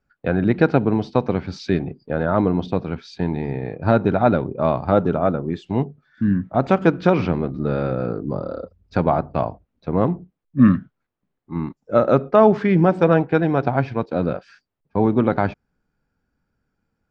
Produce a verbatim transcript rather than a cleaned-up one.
يعني اللي كتب المستطرف الصيني، يعني عامل المستطرف الصيني هادي العلوي، اه هادي العلوي اسمه. امم. اعتقد ترجم ال- الم- تبع الطاو، تمام. امم. مم. الطاو فيه مثلا كلمة عشرة آلاف، فهو يقول لك